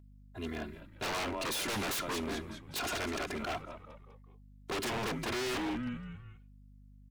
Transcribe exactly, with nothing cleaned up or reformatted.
아니면 나와 함께 술을 마시고 있는 저 사람이라든가 모든 것들을